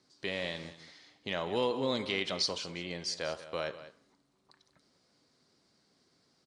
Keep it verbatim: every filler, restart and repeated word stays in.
been, you know, we'll we'll engage on social media and stuff, but